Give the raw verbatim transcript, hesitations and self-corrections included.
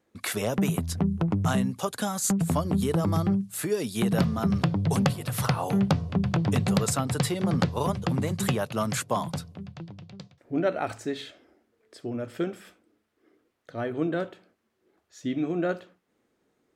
Querbeet. Ein Podcast von jedermann, für jedermann und jede Frau. Interessante Themen rund um den Triathlonsport. hundertachtzig, zweihundertfünf, dreihundert, siebenhundert.